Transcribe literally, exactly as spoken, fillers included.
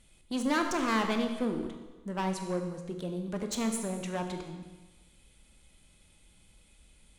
He's not to have any food, the Vice Warden was beginning, but the Chancellor interrupted him.